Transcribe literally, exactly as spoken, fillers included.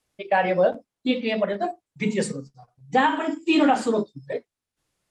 के कार्य भयो के के पढ्यो त द्वितीय स्रोत छ जहाँ पनि तीनवटा स्रोत हुन्छ